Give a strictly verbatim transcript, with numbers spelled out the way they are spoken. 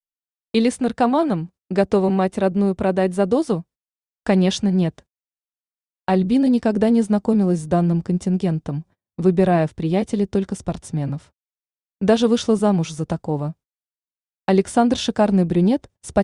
Или с наркоманом, готовым мать родную продать за дозу? Конечно, нет. Альбина никогда не знакомилась с данным контингентом, выбирая в приятели только спортсменов. Даже вышла замуж за такого. Александр шикарный брюнет с